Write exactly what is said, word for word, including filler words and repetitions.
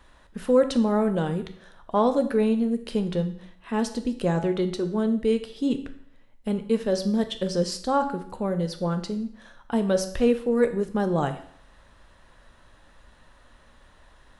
Before tomorrow night, all the grain in the kingdom has to be gathered into one big heap, and if as much as a stalk of corn is wanting, I must pay for it with my life."